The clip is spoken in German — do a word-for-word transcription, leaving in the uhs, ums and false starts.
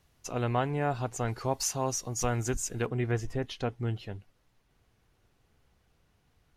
Das Alemannia hat sein Corpshaus und seinen Sitz in der Universitätsstadt München.